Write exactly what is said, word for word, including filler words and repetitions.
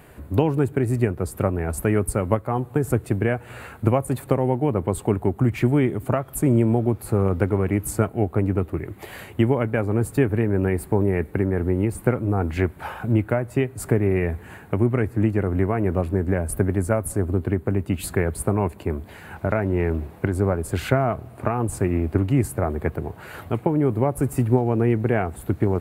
Должность президента страны остается вакантной с октября две тысячи двадцать второго года, поскольку ключевые фракции не могут договориться о кандидатуре. Его обязанности временно исполняет премьер-министр Наджиб Микати. Скорее, выбрать лидера в Ливане должны для стабилизации внутриполитической обстановки. Ранее призывали США, Франция и другие страны к этому. Напомню, двадцать седьмого ноября вступила